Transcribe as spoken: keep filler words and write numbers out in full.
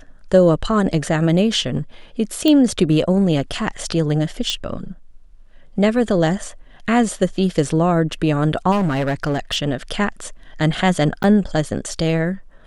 though upon examination it seems to be only a cat stealing a fishbone. Nevertheless, as the thief is large beyond all my recollection of cats, and has an unpleasant stare,